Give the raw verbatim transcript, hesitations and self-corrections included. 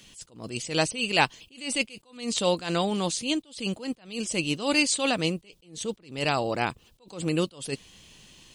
como dice la sigla, y desde que comenzó ganó unos ciento cincuenta mil seguidores solamente en su primera hora. Pocos minutos de